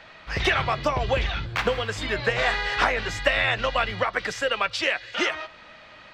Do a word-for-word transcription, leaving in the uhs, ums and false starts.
Get out my throne, wait. No one to see the there. I understand. Nobody rapping consider my chair. Here.